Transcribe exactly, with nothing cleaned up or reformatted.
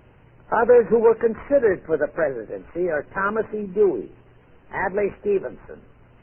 Others who were considered for the presidency are Thomas E. Dewey, Adlai Stevenson,